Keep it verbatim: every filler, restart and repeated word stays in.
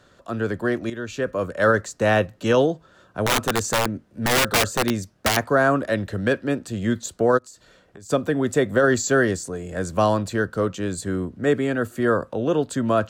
Under the great leadership of Eric's dad, Gil, I wanted to say Mayor Garcetti's background and commitment to youth sports is something we take very seriously as volunteer coaches who maybe interfere a little too much